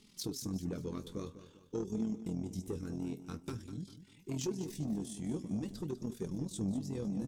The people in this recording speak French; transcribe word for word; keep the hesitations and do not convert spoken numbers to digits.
au sein du laboratoire Orient et Méditerranée à Paris, et Joséphine Le Sur, maître de conférence au Muséum